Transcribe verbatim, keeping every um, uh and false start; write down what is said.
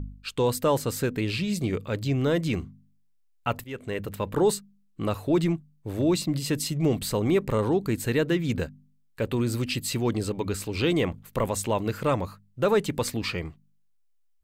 что остался с этой жизнью один на один? Ответ на этот вопрос находим в восемьдесят седьмом псалме пророка и царя Давида, который звучит сегодня за богослужением в православных храмах. Давайте послушаем.